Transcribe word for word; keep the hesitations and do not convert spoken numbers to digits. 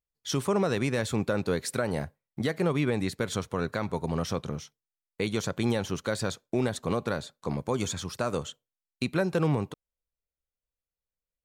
Su forma de vida es un tanto extraña, ya que no viven dispersos por el campo como nosotros. Ellos apiñan sus casas unas con otras, como pollos asustados, y plantan un montón